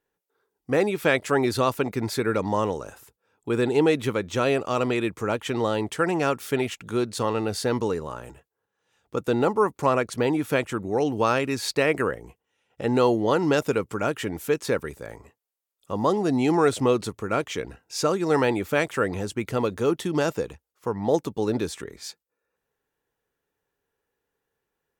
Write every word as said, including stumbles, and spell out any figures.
Manufacturing is often considered a monolith, with an image of a giant automated production line turning out finished goods on an assembly line. But the number of products manufactured worldwide is staggering, and no one method of production fits everything. Among the numerous modes of production, cellular manufacturing has become a go-to method for multiple industries.